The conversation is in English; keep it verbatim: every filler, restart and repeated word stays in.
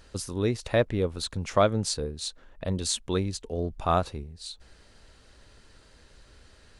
was the least happy of his contrivances, and displeased all parties.